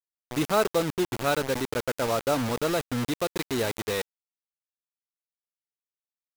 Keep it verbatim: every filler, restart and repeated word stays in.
ಬಿಹಾರ್ ಬಂಧು ಬಿಹಾರದಲ್ಲಿ ಪ್ರಕಟವಾದ ಮೊದಲ ಹಿಂದಿ ಪತ್ರಿಕೆಯಾಗಿದೆ.